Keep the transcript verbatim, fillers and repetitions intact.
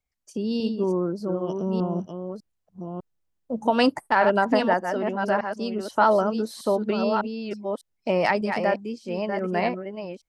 artigos, um, um, um, um comentário, na verdade, sobre uns artigos falando sobre é, a identidade de gênero, né?